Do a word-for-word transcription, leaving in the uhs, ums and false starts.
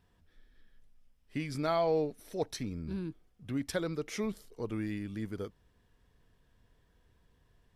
He's now fourteen. Mm. Do we tell him the truth or do we leave it at